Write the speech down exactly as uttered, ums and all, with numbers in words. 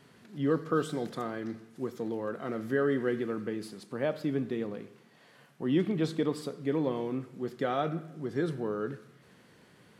your personal time with the Lord on a very regular basis, perhaps even daily, where you can just get, get alone with God, with His Word,